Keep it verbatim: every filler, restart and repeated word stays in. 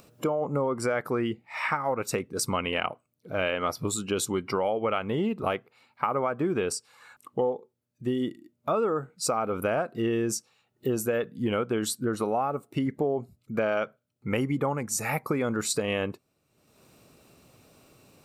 don't know exactly how to take this money out. Uh, am I supposed to just withdraw what I need? Like, how do I do this? Well, the other side of that is, is that, you know, there's, there's a lot of people that maybe don't exactly understand